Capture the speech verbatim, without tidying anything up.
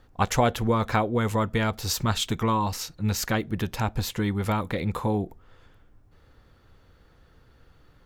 I tried to work out whether I'd be able to smash the glass and escape with the tapestry without getting caught.